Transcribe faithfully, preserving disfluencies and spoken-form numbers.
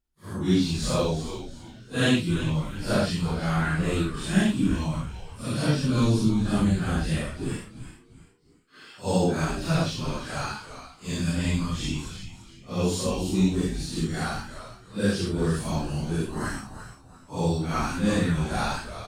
reaching souls. Thank you, Lord, for touching with our neighbors. Thank you, Lord, for touching those who we come in contact with. Oh, God, touch, Lord God, in the name of Jesus. Those souls we witness to, God, let your word fall on good ground. Oh, God, let it, oh, God,